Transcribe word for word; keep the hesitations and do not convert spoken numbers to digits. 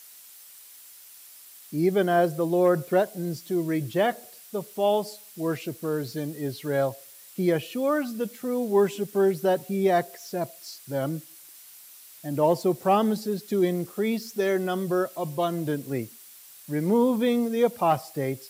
Even as the Lord threatens to reject the false worshipers in Israel, He assures the true worshipers that He accepts them and also promises to increase their number abundantly, removing the apostates